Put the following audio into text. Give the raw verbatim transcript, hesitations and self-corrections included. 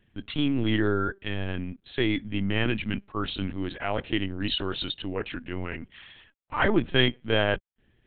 the team leader and, say, the management person who is allocating resources to what you're doing, I would think that